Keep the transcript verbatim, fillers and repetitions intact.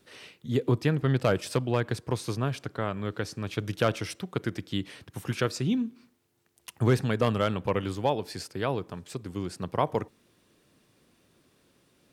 Я, от я не пам'ятаю, чи це була якась просто, знаєш, така, ну якась наче дитяча штука, ти такий, типу, включався гімн, весь Майдан реально паралізувало, всі стояли, там все дивились на прапор.